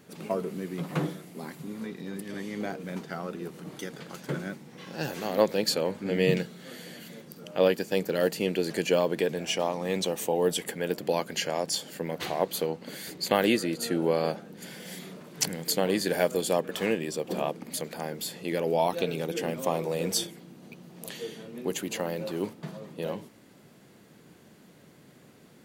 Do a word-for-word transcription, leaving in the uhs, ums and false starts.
It's part of maybe lacking in, in, in that mentality of get the puck to the net? Yeah, no, I don't think so. I mean, I like to think that our team does a good job of getting in shot lanes. Our forwards are committed to blocking shots from up top, so it's not easy to uh, you know, it's not easy to have those opportunities up top. Sometimes you got to walk and you got to try and find lanes, which we try and do, you know.